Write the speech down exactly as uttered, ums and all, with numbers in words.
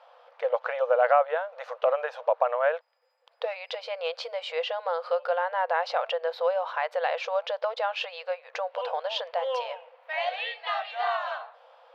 给los críos de la Gavia disfrutaran de su Papá Noel。对于这些年轻的学生们和格拉纳达小镇的所有孩子来说，这都将是一个与众不同的圣诞节。